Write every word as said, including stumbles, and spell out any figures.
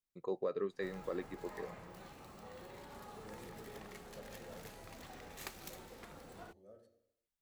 cinco cuatro, ¿usted en cuál equipo quedó? Jugadores.